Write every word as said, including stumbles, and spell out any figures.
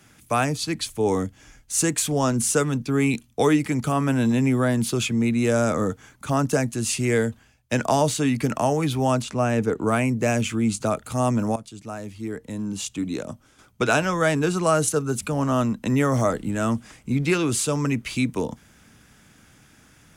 five six four, six one seven three, or you can comment on any Ryan social media or contact us here. And also, you can always watch live at ryan dash reese dot com and watch us live here in the studio. But I know, Ryan, there's a lot of stuff that's going on in your heart, you know? You deal with so many people.